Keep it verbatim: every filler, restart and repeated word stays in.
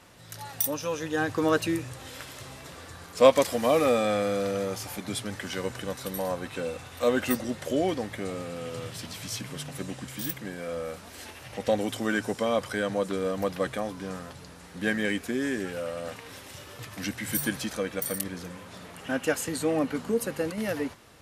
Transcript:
Bonjour Julien, comment vas-tu? Ça va pas trop mal, euh, ça fait deux semaines que j'ai repris l'entraînement avec, euh, avec le groupe pro, donc euh, c'est difficile parce qu'on fait beaucoup de physique, mais euh, content de retrouver les copains après un mois de, un mois de vacances bien, bien mérité, et euh, où j'ai pu fêter le titre avec la famille et les amis. Intersaison un peu courte cette année avec